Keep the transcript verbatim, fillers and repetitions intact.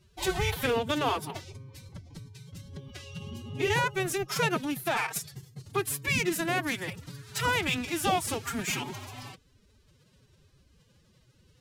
to refill the nozzle. It happens incredibly fast, but speed isn't everything. Timing is also crucial.